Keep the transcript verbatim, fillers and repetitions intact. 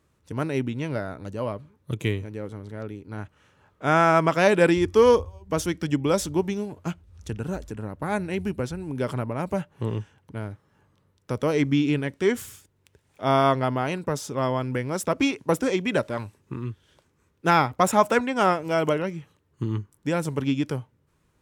Cuman A B-nya nggak nggak jawab. Oke. Okay. Nggak jawab sama sekali. Nah uh, makanya dari itu pas week tujuh belas gue bingung. Ah cedera cedera apaan A B? Pasan nggak kenapa-napa. Hmm. Nah tahu-tahu A B inactive, nggak uh, main pas lawan Bengals. Tapi pas itu A B datang. Hmm. Nah pas halftime dia nggak nggak balik lagi. Hmm. Dia langsung pergi gitu.